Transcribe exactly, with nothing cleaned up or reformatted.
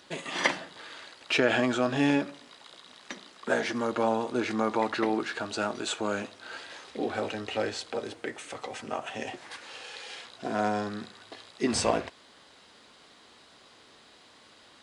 Chair hangs on here. There's your mobile, there's your mobile jaw which comes out this way, all held in place by this big fuck off nut here. Um, inside